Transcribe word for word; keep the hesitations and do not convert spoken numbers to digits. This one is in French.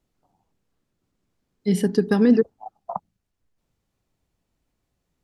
Et ça te permet de